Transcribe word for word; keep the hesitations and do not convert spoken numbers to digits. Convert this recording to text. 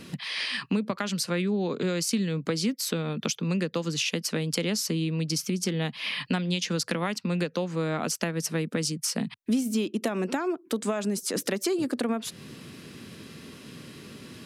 Мы покажем свою сильную позицию, то, что мы готовы защищать свои интересы, и мы действительно, нам нечего скрывать, мы готовы отстаивать свои позиции. Везде, и там, и там. Тут важность стратегии, которую мы обсуждаем.